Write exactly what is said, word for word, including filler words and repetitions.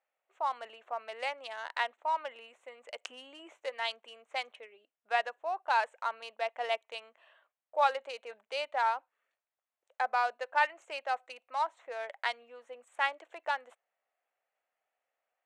formerly for millennia, and formerly since at least the nineteenth century. Weather forecasts are made by collecting qualitative data about the current state of the atmosphere and using scientific understanding